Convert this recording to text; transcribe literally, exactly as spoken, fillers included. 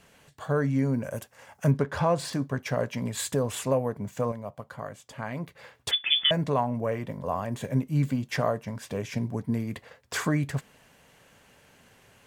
per unit. And because supercharging is still slower than filling up a car's tank, to prevent long waiting lines, an E V charging station would need three to